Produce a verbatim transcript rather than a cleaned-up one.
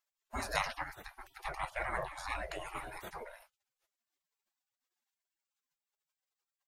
воздерживаться от фотографирования в зоне генеральной ассамблеи.